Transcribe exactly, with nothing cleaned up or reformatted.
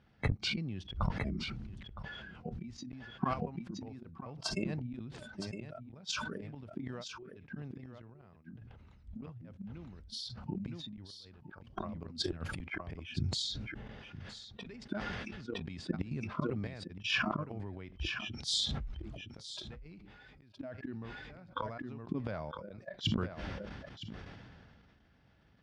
continues to climb. Obesity is a problem for both adults and youth, and unless we're able to figure out a way to turn things around, we'll have numerous obesity-related health problems in our future patients. Today's topic is obesity and how to manage our overweight patients. Today is Doctor Maria Colazo-Clavel, an expert.